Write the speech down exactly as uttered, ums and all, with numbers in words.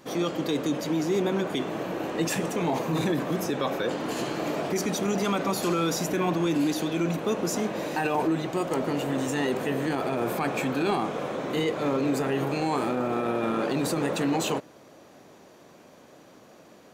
Tout a été optimisé, même le prix. Exactement. Écoute, c'est parfait. Qu'est-ce que tu peux nous dire maintenant sur le système Android? On est sur du Lollipop aussi? Alors Lollipop, comme je vous le disais, est prévu euh, fin Q deux et euh, nous arriverons euh, et nous sommes actuellement sur